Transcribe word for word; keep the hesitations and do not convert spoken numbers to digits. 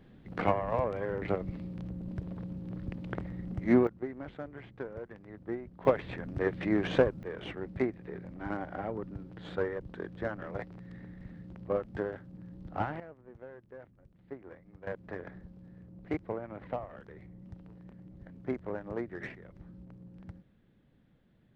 Carl, there's a... You would be misunderstood and you'd be questioned if you said this, repeated it. And I, I wouldn't say it uh, generally. But uh, I have the very definite feeling that uh, people in authority and people in leadership